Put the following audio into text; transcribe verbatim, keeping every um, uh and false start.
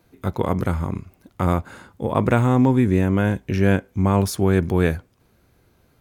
ako Abraham. A o Abrahámovi vieme, že mal svoje boje.